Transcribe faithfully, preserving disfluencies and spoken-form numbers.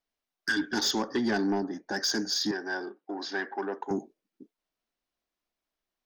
Elle perçoit également des taxes additionnelles aux impôts locaux.